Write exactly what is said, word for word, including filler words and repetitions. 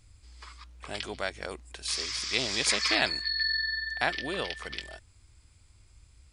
Can I go back out to save the game? Yes, I can. At will, pretty much.